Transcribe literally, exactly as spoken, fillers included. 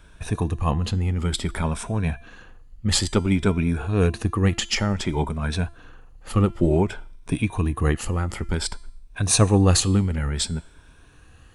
Ethical Department and the University of California, Missus W W Hurd, the great charity organizer, Philip Ward, the equally great philanthropist, and several lesser luminaries in the